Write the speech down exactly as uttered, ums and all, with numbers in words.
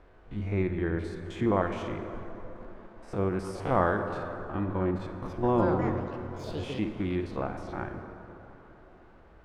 behaviors to our sheep. So to start, I'm going to clone the sheep we used last time.